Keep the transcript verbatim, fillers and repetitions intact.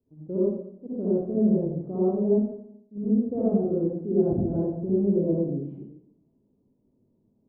Preparazione della cicoria, inizia una progressiva preparazione delle radici.